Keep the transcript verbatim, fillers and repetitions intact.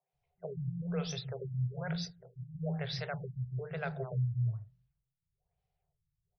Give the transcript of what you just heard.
Los Steelers en tercera posición de la Copa.